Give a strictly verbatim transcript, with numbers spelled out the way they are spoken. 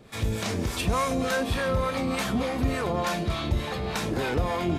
Ciągle się o nich mówiło, wylądowali